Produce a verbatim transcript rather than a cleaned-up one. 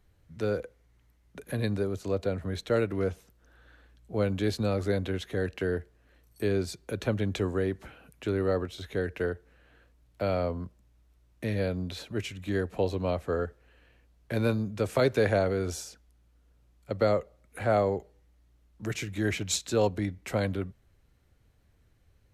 the the ending that was the letdown for me started with when Jason Alexander's character is attempting to rape Julia Roberts' character, um, and Richard Gere pulls him off her. And then the fight they have is about how Richard Gere should still be trying to